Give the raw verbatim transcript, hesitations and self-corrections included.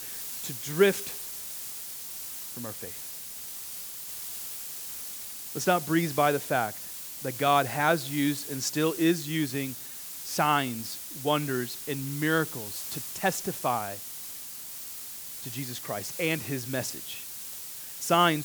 to drift from our faith. Let's not breeze by the fact that God has used and still is using signs, wonders, and miracles to testify to Jesus Christ and his message. Signs